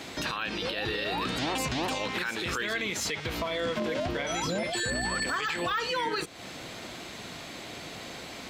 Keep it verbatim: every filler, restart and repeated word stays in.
time to get it. It's all kind of crazy. Is there any signifier of the gravity switch? Like a visual why, why you always...